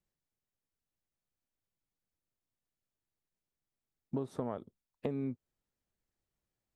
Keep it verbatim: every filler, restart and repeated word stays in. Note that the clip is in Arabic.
بص يا معلم، انت